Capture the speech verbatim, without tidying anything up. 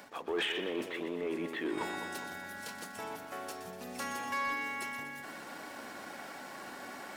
Published in eighteen eighty-two.